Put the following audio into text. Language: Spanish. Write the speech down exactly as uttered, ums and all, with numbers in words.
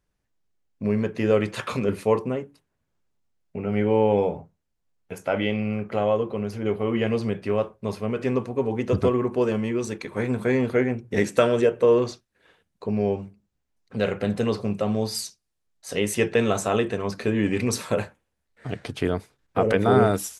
muy metido ahorita con el Fortnite. Un amigo está bien clavado con ese videojuego y ya nos metió, a- nos fue metiendo poco a poquito a todo el grupo de amigos de que jueguen, jueguen, jueguen. Y ahí estamos ya todos, como de repente nos juntamos seis, siete en la sala y tenemos que dividirnos para, Ay, qué chido. para poder. Apenas